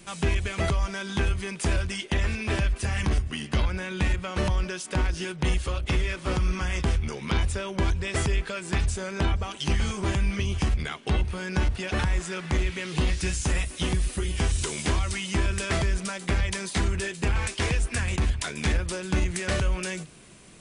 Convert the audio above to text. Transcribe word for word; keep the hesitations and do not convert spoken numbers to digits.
Baby, I'm gonna love you until the end of time. We gonna live among the stars, you'll be forever mine. No matter what they say, cause it's all about you and me. Now open up your eyes, oh baby, I'm here to set you free. Don't worry, your love is my guidance through the darkest night. I'll never leave you alone again.